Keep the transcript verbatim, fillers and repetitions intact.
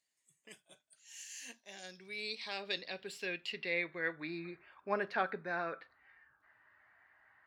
And we have an episode today where we want to talk about